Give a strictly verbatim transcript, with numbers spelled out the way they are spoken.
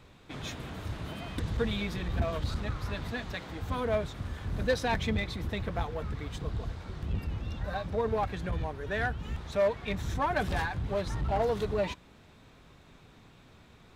It's pretty easy to go snip, snip, snip, take a few photos, but this actually makes you think about what the beach looked like. That boardwalk is no longer there. So in front of that was all of the glacier.